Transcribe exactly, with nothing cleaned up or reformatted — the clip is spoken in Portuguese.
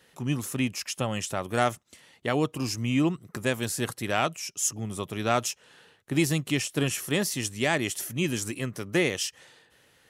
com mil feridos que estão em estado grave, e há outros mil que devem ser retirados, segundo as autoridades, que dizem que as transferências diárias definidas de entre dez